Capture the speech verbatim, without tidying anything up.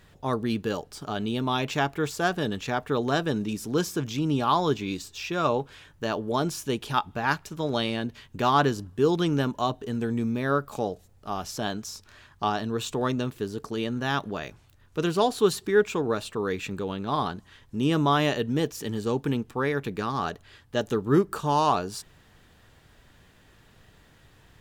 are rebuilt. Uh, Nehemiah chapter seven and chapter eleven, these lists of genealogies show that once they got back to the land, God is building them up in their numerical uh, sense uh, and restoring them physically in that way. But there's also a spiritual restoration going on. Nehemiah admits in his opening prayer to God that the root cause